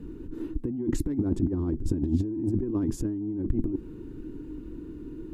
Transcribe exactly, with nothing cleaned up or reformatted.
then you expect that to be a high percentage. It's a bit like saying, you know, people who